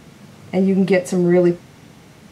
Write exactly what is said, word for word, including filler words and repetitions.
and you can get some really